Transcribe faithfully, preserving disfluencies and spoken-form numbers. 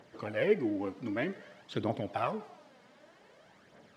collègues ou nous-mêmes, ce dont on parle.